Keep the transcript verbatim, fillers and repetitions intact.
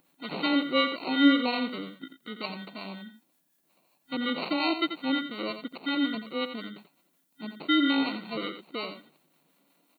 I can't wait any longer, began Tom. When we saw the temple of the tenement opened, and two men hurried forth.